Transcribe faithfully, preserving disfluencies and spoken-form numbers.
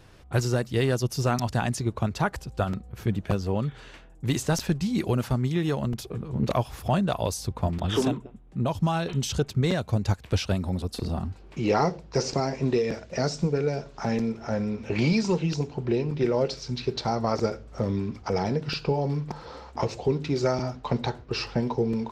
Also seid ihr ja sozusagen auch der einzige Kontakt dann für die Person. Wie ist das für die, ohne Familie und, und auch Freunde auszukommen? Also Zum, ist ja nochmal ein Schritt mehr Kontaktbeschränkung sozusagen. Ja, das war in der ersten Welle ein, ein riesen, riesen Problem. Die Leute sind hier teilweise ähm, alleine gestorben aufgrund dieser Kontaktbeschränkungen.